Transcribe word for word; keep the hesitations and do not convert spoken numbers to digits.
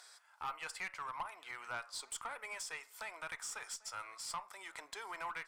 I'm just here to remind you that subscribing is a thing that exists and something you can do in order